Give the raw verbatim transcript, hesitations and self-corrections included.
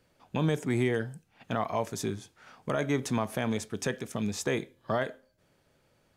One myth we hear in our offices, what I give to my family is protected from the state, right?